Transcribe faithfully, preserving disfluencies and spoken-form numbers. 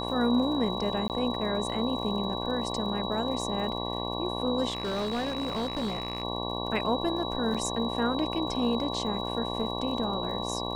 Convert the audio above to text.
For a moment did I think there was anything in the purse till my brother said, "You foolish girl, why don't you open it?" I opened the purse and found it contained a check for fifty dollars.